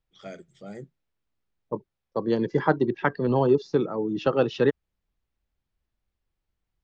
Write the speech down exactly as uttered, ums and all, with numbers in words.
الخارج، فاهم؟ طب طب يعني في حد بيتحكم ان هو يفصل او يشغل الشريحه؟